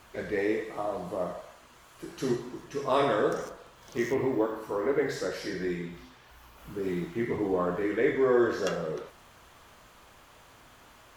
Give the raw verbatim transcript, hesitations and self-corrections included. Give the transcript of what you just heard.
a day of uh, to to honor people who work for a living, especially the the people who are day laborers, uh,